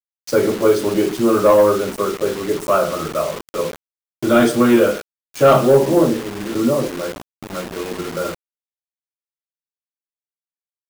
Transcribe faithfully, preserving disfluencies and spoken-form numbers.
second place will get two hundred dollars, and first place will get five hundred dollars. So it's a nice way to shop local, and who knows, you might, you might get a little bit of benefit.